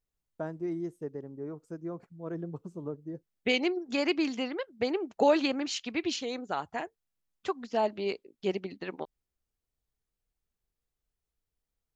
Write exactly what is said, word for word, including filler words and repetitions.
Ben diyor iyi hissederim diyor. Yoksa diyor ki moralim bozulur diyor. Benim geri bildirimim benim gol yemiş gibi bir şeyim zaten. Çok güzel bir geri bildirim